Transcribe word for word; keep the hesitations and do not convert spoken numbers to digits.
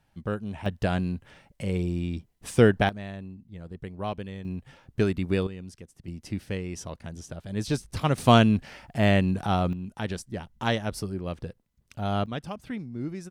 Burton had done a third Batman. You know, they bring Robin in, Billy D. Williams gets to be Two-Face, all kinds of stuff. And it's just a ton of fun. And um, I just, yeah, I absolutely loved it. Uh, my top three movies